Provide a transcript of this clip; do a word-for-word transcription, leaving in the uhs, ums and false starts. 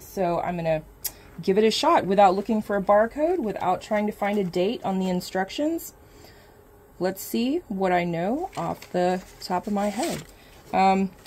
So I'm gonna give it a shot without looking for a barcode, without trying to find a date on the instructions. Let's see what I know off the top of my head. Um,